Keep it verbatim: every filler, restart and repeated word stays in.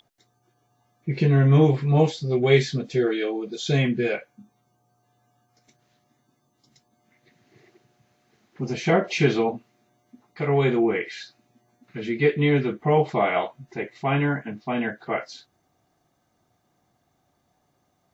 You can remove most of the waste material with the same bit. With a sharp chisel, cut away the waste. As you get near the profile, take finer and finer cuts.